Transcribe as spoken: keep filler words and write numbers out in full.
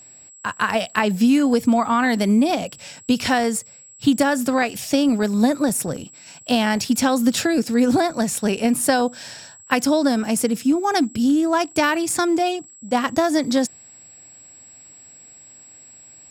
I, I view with more honor than Nick, because he does the right thing relentlessly and he tells the truth relentlessly. And so I told him, I said, if you want to be like Daddy someday, that doesn't just